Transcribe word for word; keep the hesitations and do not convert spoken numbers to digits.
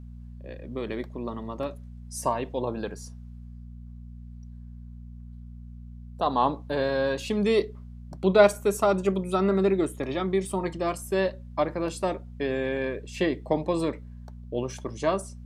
böyle bir kullanıma da sahip olabiliriz. Tamam. Şimdi bu derste sadece bu düzenlemeleri göstereceğim. Bir sonraki derste arkadaşlar şey Composer oluşturacağız.